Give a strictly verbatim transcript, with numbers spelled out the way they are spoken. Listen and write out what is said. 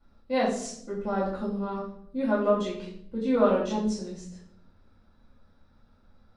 Yes, replied Conrart, you have logic, but you are a Jansenist.